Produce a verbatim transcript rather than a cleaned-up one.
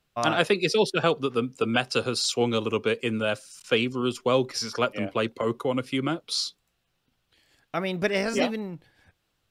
Uh, and I think it's also helped that the, the meta has swung a little bit in their favor as well, because it's let them yeah. play poker on a few maps. I mean, but it hasn't yeah. even...